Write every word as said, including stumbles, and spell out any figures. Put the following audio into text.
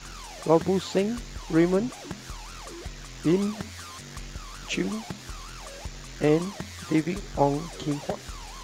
Galbu Singh, Raymond, Lim Chung, and David Ong Kim Huat.